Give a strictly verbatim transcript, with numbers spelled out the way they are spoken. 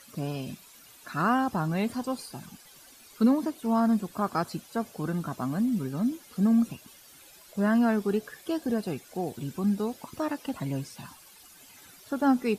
네, 가방을 사줬어요. 분홍색 좋아하는 조카가 직접 고른 가방은 물론 분홍색. 고양이 얼굴이 크게 그려져 있고 리본도 커다랗게 달려있어요. 초등학교